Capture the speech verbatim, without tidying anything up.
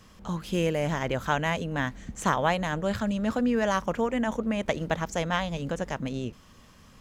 โอเคเลยค่ะเดี๋ยวคราวหน้าอิงมาสระว่ายน้ำด้วยคราวนี้ไม่ค่อยมีเวลาขอโทษด้วยนะคุณเมย์แต่อิงประทับใจมากยังไงอิงก็จะกลับมาอีก